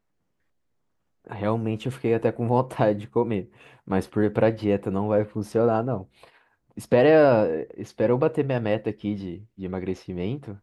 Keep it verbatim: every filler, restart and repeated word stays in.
Realmente eu fiquei até com vontade de comer, mas por pra dieta não vai funcionar, não. Espera, espera eu bater minha meta aqui de, de emagrecimento.